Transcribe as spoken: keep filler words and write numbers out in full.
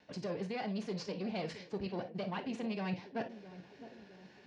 to do? Is there a message that you have for people that might be sitting there going, but